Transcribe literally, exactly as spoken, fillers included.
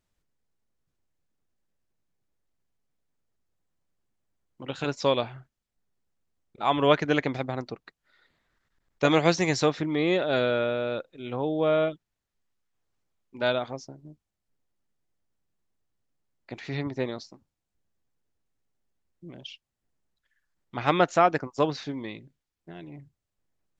ولا خالد صالح. عمرو واكد ده اللي كان بيحب حنان ترك. تامر حسني كان سوا فيلم ايه آه اللي هو. لا لا خلاص. كان في فيلم تاني اصلا. ماشي. محمد سعد كان ظابط في فيلم ايه يعني.